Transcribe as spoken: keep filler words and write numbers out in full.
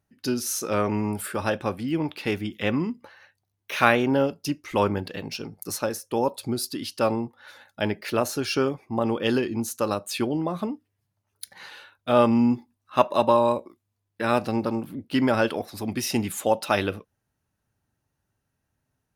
gibt es ähm, für Hyper-V und K V M keine Deployment Engine. Das heißt, dort müsste ich dann eine klassische manuelle Installation machen. Ähm, hab aber, ja, dann, dann gehen mir halt auch so ein bisschen die Vorteile